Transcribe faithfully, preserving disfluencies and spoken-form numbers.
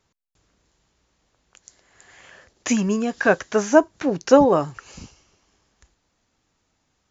ты меня как то запутала